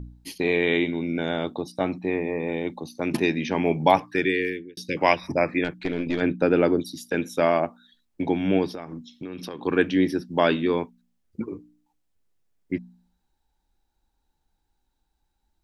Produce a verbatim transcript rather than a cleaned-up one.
in un costante, costante, diciamo, battere questa pasta fino a che non diventa della consistenza gommosa. Non so, correggimi se sbaglio.